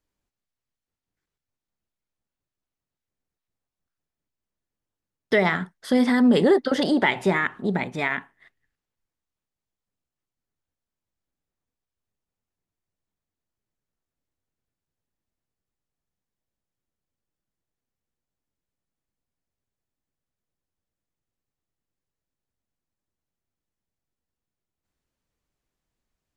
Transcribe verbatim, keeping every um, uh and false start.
对啊，所以它每个都是一百加，一百加。